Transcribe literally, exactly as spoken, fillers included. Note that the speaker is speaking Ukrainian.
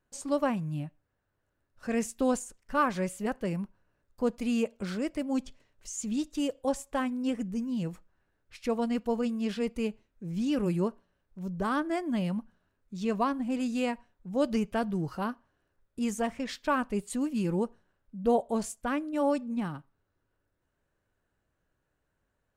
благословенні. Христос каже святим, котрі житимуть в світі останніх днів, що вони повинні жити вірою в дане ним Євангеліє води та духа і захищати цю віру до останнього дня.